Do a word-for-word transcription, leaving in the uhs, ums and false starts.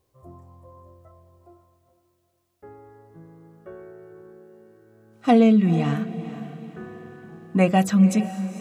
할렐루야. 내가 정직